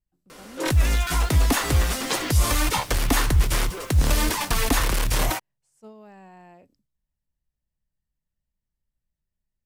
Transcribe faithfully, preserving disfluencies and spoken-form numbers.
Så